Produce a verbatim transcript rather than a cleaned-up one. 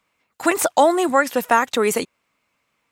Quince only works with factories that